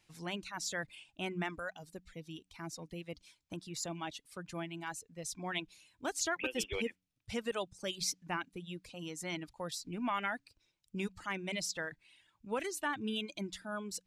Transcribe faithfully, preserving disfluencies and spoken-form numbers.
of Lancaster and member of the Privy Council. David, thank you so much for joining us this morning. Let's start with this piv- pivotal place that the U K is in. Of course, new monarch, new prime minister. What does that mean in terms